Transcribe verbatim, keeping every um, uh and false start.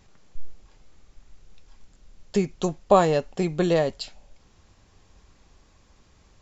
ты тупая ты блядь